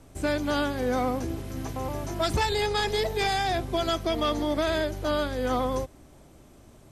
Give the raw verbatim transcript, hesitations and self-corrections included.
Senayo, pasalinga nini pona koma mure na yo.